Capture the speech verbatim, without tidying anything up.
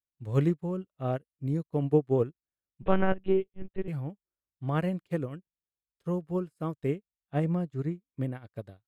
Volleyball ᱟᱨ newcomb ᱵᱚᱞ ᱵᱟᱱᱟᱨ ᱜᱮ ᱮᱱᱛᱮ ᱨᱮᱦᱚᱸ ᱢᱟᱨᱮᱱ ᱠᱷᱮᱞᱚᱸᱰ ᱛᱷᱨᱳᱵᱚᱞ ᱥᱟᱣᱛᱮ ᱟᱭᱢᱟ ᱡᱩᱨᱤ ᱢᱮᱱᱟᱜ ᱟᱠᱟᱫᱟ ᱾